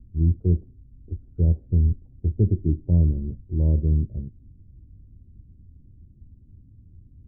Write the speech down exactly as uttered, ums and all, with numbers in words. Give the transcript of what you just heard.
resource extraction, specifically farming, logging, and